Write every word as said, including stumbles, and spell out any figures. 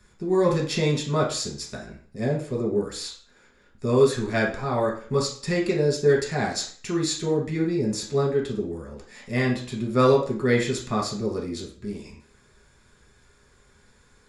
The world had changed much since then, and for the worse. Those who had power must take it as their task to restore beauty and splendor to the world, and to develop the gracious possibilities of being.